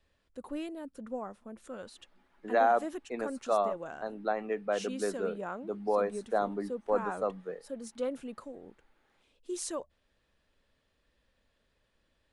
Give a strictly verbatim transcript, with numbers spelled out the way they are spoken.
The queen and the dwarf went first, and Wrapped vivid in a scarf and blinded by the blizzard, so young, the boy so scrambled so for proud, the subway. So disdainfully cold. He's so